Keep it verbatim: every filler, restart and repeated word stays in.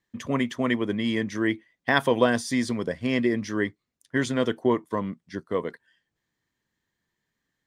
twenty twenty with a knee injury, half of last season with a hand injury. Here's another quote from Jurkovec.